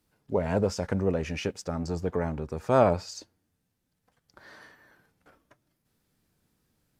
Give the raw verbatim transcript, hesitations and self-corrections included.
where the second relationship stands as the ground of the first.